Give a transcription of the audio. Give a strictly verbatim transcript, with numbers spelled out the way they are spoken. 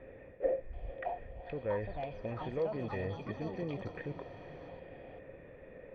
So guys, once you log in there, you simply need to click